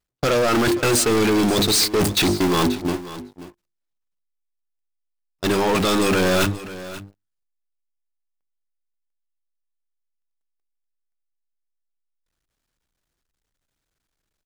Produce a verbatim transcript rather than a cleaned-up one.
para vermektense böyle bir motosiklet çekeyim altıma. Hani oradan oraya.